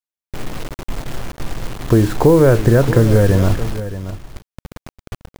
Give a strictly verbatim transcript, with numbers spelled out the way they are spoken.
Поисковый отряд Гагарина.